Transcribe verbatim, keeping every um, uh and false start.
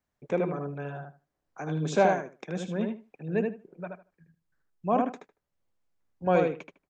بيتكلم عن عن المساعد، كان اسمه ايه؟ كان نت لا مارك مايك